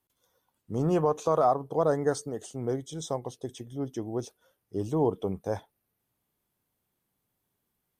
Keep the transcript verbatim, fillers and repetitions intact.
Миний бодлоор аравдугаар ангиас нь эхлэн мэргэжил сонголтыг чиглүүлж өгвөл илүү үр дүнтэй.